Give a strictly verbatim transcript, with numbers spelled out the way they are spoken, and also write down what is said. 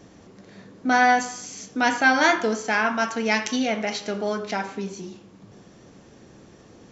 Mas Masala Dosa Motoyaki and Vegetable Jalfrezi